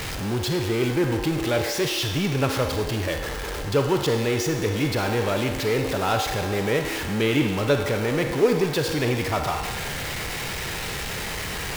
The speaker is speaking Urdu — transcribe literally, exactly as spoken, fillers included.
مجھے ریلوے بکنگ کلرک سے شدید نفرت ہوتی ہے جب وہ چنئی سے دہلی جانے والی ٹرین تلاش کرنے میں میری مدد کرنے میں کوئی دلچسپی نہیں دکھاتا۔